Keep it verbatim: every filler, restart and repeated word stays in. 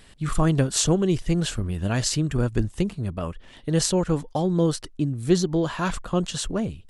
You find out so many things for me that I seem to have been thinking about in a sort of almost invisible half-conscious way.